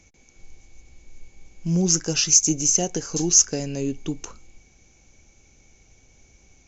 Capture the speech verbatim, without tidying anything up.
музыка шестидесятых русская на ютуб